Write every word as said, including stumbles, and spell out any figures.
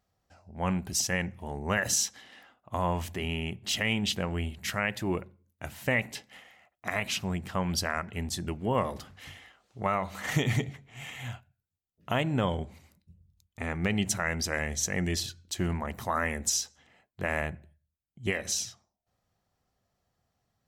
one percent or less of the change that we try to affect actually comes out into the world. Well, I know, and many times I say this to my clients, that yes,